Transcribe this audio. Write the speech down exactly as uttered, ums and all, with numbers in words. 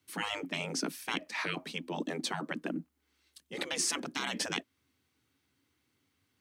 frame things affect how people interpret them. You can be sympathetic to the